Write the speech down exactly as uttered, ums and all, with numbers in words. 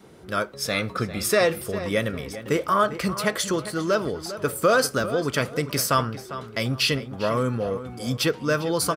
No, same could be said for the enemies. They aren't contextual to the levels. The first level, which I think is some ancient Rome or Egypt level or something,